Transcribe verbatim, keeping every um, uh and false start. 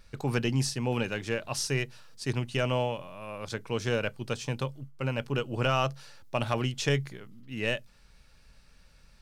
jako vedení sněmovny, takže asi si hnutí ANO řeklo, že reputačně to úplně nepůjde uhrát. Pan Havlíček je